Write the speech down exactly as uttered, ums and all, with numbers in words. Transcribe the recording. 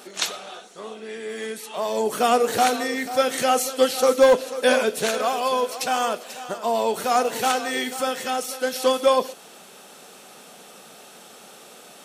آخر خلیفه خسته شد و اعتراف کرد. آخر خلیفه خسته شد و